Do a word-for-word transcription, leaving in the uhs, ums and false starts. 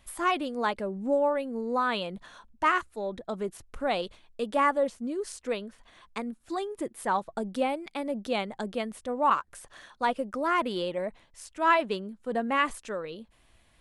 Siding like a roaring lion, baffled of its prey, it gathers new strength and flings itself again and again against the rocks, like a gladiator striving for the mastery.